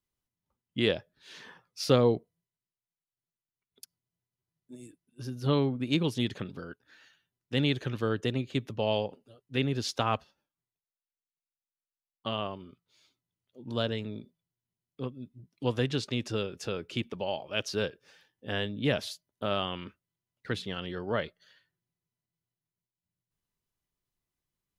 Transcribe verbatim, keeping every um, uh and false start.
Yeah. So so the Eagles need to convert. They need to convert. They need to keep the ball. They need to stop um letting well, well, they just need to to keep the ball. That's it. And yes, um Cristiano, you're right.